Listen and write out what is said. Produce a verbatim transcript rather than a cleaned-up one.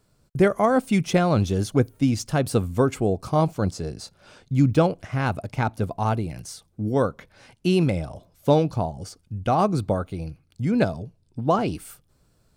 There are a few challenges with these types of virtual conferences. You don't have a captive audience, work, email, phone calls, dogs barking, you know, life.